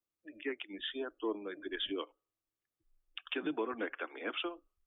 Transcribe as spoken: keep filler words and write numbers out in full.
διακινησία των υπηρεσιών. Και δεν μπορώ να εκταμιεύσω